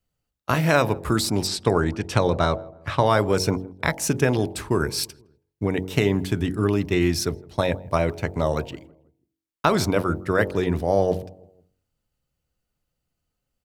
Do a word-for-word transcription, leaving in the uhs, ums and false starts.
I have a personal story to tell about how I was an accidental tourist when it came to the early days of plant biotechnology. I was never directly involved